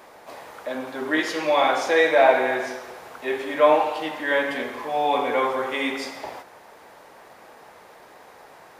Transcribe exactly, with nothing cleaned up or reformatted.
And the reason why I say that is, if you don't keep your engine cool and it overheats,